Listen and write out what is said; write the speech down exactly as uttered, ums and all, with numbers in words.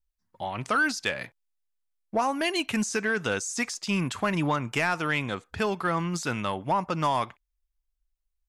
on Thursday. While many consider the sixteen twenty-one gathering of pilgrims in the Wampanoag